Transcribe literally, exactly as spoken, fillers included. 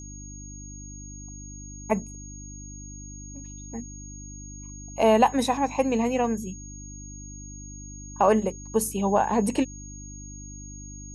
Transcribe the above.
عد... آه لا، مش احمد حلمي، الهاني رمزي. هقول لك بصي، هو هديك